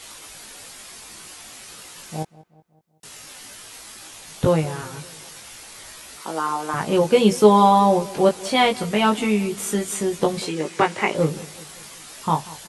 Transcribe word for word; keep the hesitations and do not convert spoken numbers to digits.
对啊，好啦好啦，哎、我跟你说，我我现在准备要去吃吃东西了，不然太饿了。好、